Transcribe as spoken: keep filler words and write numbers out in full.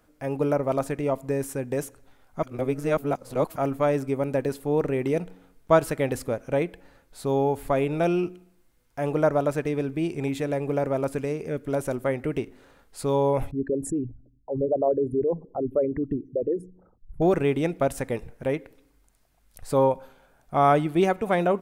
angular velocity of this uh, disk. Now V of log alpha is given, that is four radian per second square, right? So final angular velocity will be initial angular velocity uh, plus alpha into t. So you can see omega naught is zero, alpha into t, that is four radian per second, right? So uh, we have to find out